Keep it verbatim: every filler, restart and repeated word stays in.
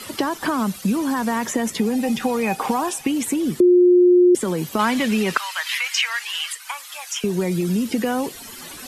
dot com, you'll have access to inventory across B C. Easily find a vehicle that fits your needs and gets you where you need to go